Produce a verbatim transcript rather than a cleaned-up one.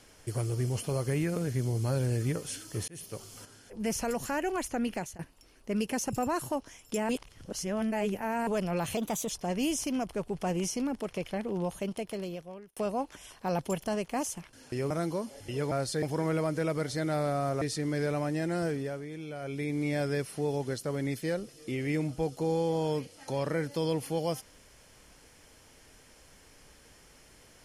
Y cuando vimos todo aquello dijimos, madre de Dios, ¿qué es esto? Desalojaron hasta mi casa. De mi casa para abajo, ya, pues, ya, bueno, la gente asustadísima, preocupadísima, porque claro, hubo gente que le llegó el fuego a la puerta de casa. Yo arranco, y yo conforme levanté la persiana a las seis y media de la mañana, ya vi la línea de fuego que estaba inicial, y vi un poco correr todo el fuego hacia